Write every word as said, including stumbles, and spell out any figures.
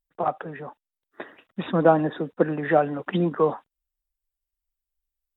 papežu. Mi smo danas otvorili žalnu knjigu